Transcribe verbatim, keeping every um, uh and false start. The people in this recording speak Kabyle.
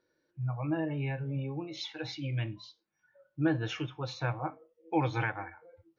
neɣ ma ara yaru yiwen isefra s yiman-is, ma d acu-t wassaɣ-a ur ẓriɣ ara.